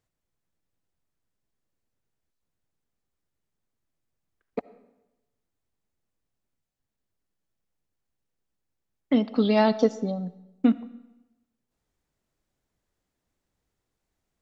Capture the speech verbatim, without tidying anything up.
Evet, kuzuyu herkes yiyemiyor. Hı.